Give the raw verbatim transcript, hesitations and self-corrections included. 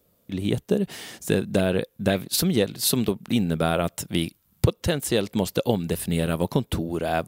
där, där, som, som då innebär att vi potentiellt måste omdefiniera vad kontor är,